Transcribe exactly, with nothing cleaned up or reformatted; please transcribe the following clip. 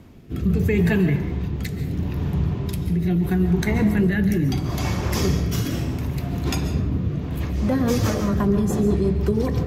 Untuk vegan deh. Bukan bukan kayaknya bukan daging. Dan kalau makan di sini itu